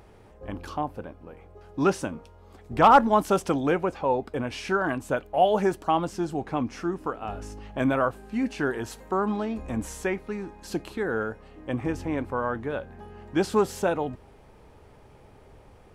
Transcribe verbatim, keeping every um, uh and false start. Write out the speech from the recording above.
and confidently. Listen, God wants us to live with hope and assurance that all His promises will come true for us and that our future is firmly and safely secure in His hand for our good. This was settled